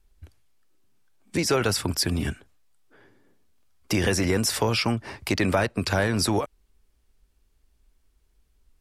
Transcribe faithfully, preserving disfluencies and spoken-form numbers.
Wie soll das funktionieren? Die Resilienzforschung geht in weiten Teilen so